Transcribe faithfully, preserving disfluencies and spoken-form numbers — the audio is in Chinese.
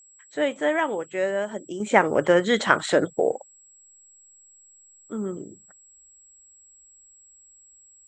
所以这让我觉得很影响我的日常生活。嗯，